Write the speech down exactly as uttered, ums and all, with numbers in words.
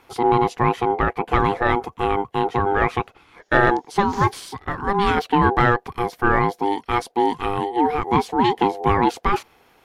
administration, Doctor Kelly Hunt and Andrew Murphy. Um, so let's, uh, let me ask you about, as far as the S B A, you have, this week is very special.